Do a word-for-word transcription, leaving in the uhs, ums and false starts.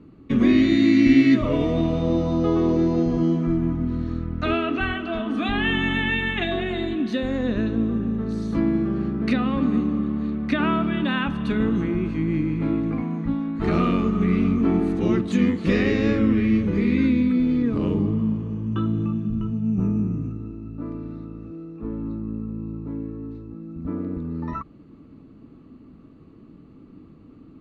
Behold, a band of angels coming, coming after me, coming for to carry me home.